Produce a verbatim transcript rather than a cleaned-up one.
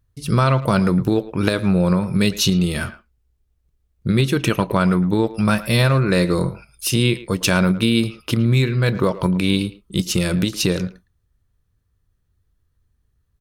Mic maro kwano buk leb munu me cinia. Mic otyeko kwano buk ma en olego ci ocanogi ki mil me dwokogi I ceng abicel.